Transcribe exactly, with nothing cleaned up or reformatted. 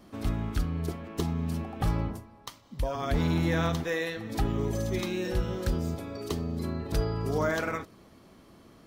Bahía de Bluefields, Puerto